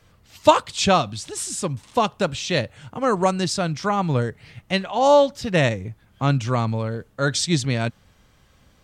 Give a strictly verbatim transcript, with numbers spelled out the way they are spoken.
Fuck Chubbs. This is some fucked up shit. I'm going to run this on Drama Alert. And all today on Drama Alert, or excuse me, on